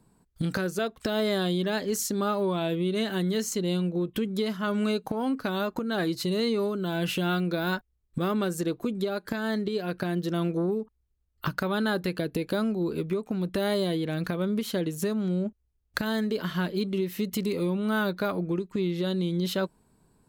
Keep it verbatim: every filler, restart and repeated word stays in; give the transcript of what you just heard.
Nkaza kutayayira isima owaabire anyetsire ngu turye hamwe kwonka kunahikireyo nashanga bamazire kurya kandi akangira ngu akaba natekateka ngu ebyokumutayayira nkaba mbisharizemu kandi aha Eid al-Fitr ey'omwaka ogurikwija ninyisha